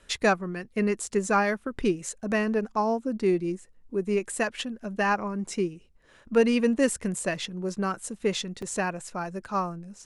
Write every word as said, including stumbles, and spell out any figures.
government, in its desire for peace, abandoned all the duties with the exception of that on tea, but even this concession was not sufficient to satisfy the colonists.